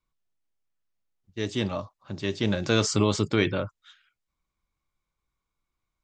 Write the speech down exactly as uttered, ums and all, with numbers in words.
接近了，很接近了，这个思路是对的。